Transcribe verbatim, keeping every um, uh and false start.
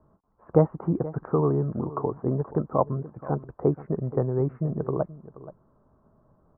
Scarcity of petroleum will cause significant problems for transportation and generation of electricity.